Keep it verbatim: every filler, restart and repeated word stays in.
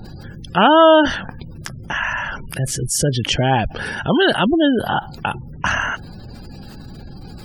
Uh, that's it's such a trap. I'm gonna, I'm gonna, uh, uh,